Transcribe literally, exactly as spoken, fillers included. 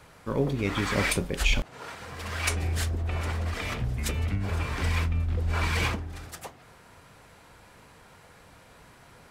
for all the edges of the bed shop.